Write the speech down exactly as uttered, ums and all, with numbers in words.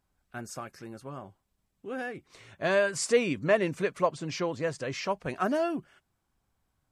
And cycling as well. Way. Uh, Steve, men in flip-flops and shorts yesterday shopping. I know.